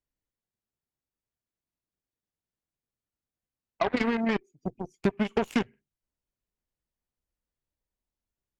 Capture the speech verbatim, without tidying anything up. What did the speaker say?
Ah oui, oui, oui, c'était plus c'était plus au sud.